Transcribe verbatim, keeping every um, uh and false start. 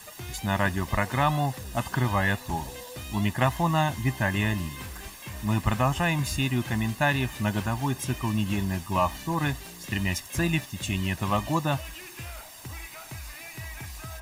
на радиопрограмму «Открывая Тору». У микрофона Виталий Алиник. Мы продолжаем серию комментариев на годовой цикл недельных глав Торы, стремясь к цели в течение этого года